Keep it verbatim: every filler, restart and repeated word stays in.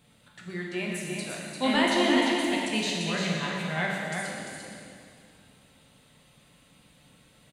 We were dancing to it. Well, imagine the expectation we're going to have for our first